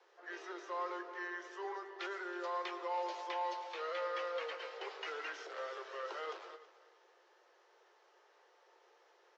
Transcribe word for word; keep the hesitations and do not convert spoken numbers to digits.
ਕਿਸੇ ਸਾਲ ਕੀ ਸੁਣ ਤੇਰੇ ਯਾਰ ਦਾ ਸਾਥ ਹੈ ਉਹ ਤੇਰੇ ਸ਼ਹਿਰ ਮਹਿਲ